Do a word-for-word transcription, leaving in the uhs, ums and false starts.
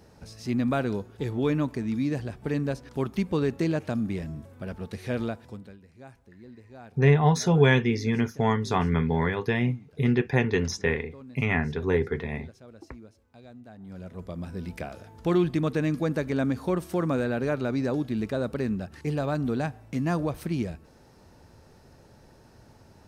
Sin embargo, es bueno que dividas las prendas por tipo de tela también, para protegerla contra el desgaste y el desgarre. They also wear these uniforms on Memorial Day, Independence Day, and Labor Day. Hagan daño a la ropa más delicada. Por último, ten en cuenta que la mejor forma de alargar la vida útil de cada prenda es lavándola en agua fría.